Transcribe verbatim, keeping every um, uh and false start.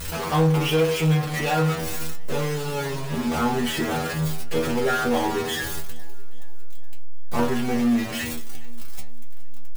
há um projeto também criado uh, na universidade para trabalhar com algas, algas marinhas.